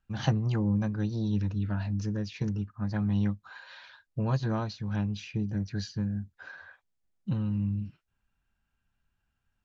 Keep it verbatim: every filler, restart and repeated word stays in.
很有那个意义的地方，很值得去的地方好像没有。我主要喜欢去的就是，嗯。